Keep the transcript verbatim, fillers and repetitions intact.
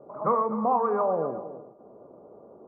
Doctor Mario.